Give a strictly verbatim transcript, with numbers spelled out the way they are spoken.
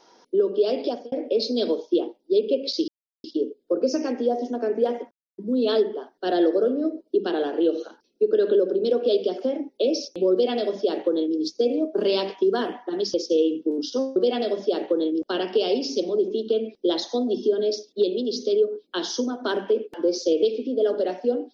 lo que hay que hacer es negociar y hay que exigir, porque esa cantidad es una cantidad muy alta para Logroño y para La Rioja. Yo creo que lo primero que hay que hacer es volver a negociar con el Ministerio, reactivar la mesa que se impulsó, volver a negociar con el Ministerio para que ahí se modifiquen las condiciones y el Ministerio asuma parte de ese déficit de la operación